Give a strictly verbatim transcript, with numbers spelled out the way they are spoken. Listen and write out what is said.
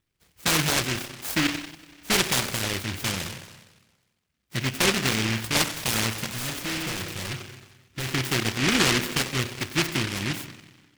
Sunhouses suit silicon tiles and foam. As you play the game, you select tiles to add to your gameplay, making sure that new ones fit with existing ones,